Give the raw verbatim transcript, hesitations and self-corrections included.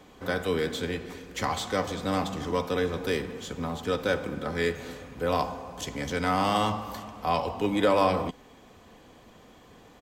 této věci částka přiznaná stěžovateli za ty sedmnáctileté průtahy byla přiměřená a odpovídala